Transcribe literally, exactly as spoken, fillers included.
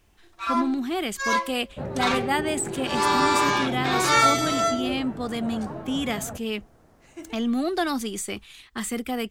como mujeres, porque la verdad es que estamos saturadas todo el tiempo de mentiras que el mundo nos dice acerca de